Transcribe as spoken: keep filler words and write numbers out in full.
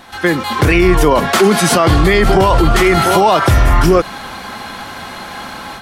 bin Redor und sie sagen Nebor und gehen fort.